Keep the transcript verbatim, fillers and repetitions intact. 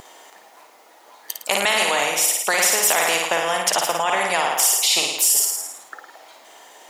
In many ways, braces are the equivalent of a modern yacht's sheets.